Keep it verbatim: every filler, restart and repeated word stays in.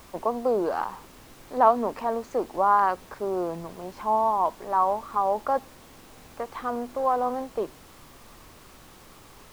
หนูก็เบื่อแล้วหนูแค่รู้สึกว่าคือหนูไม่ชอบแล้วเขาก็จะทำตัวโรแมนติก